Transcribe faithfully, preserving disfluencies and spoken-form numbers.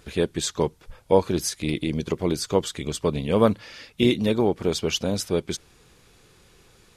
arhiepiskop Ohridski i mitropolit Skopski gospodin Jovan i njegovo preosveštenstvo episkop